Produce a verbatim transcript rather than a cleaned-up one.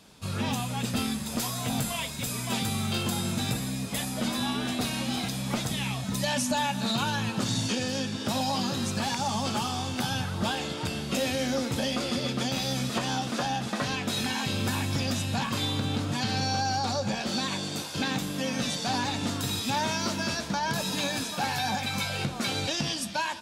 Just start the line. It goes down on that right here, baby. Now that Mac, Mac, Mac is back. Now that Mac, Mac is back. Now that Mac is back. He's back.